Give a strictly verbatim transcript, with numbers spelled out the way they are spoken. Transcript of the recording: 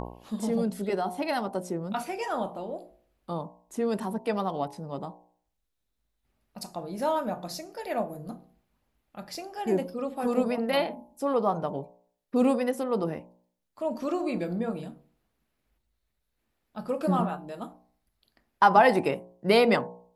질문 두 개다. 세 개 남았다, 아, 질문. 세 개 남았다고? 어, 질문 다섯 개만 하고 맞추는 거다. 아, 잠깐만. 이 사람이 아까 싱글이라고 했나? 아, 싱글인데 그, 그룹 활동을 그룹인데 한다고? 솔로도 한다고. 그룹인데 솔로도 해. 그럼 그룹이 몇 명이야? 아, 그렇게 말하면 안 되나? 아, 말해줄게. 네 명.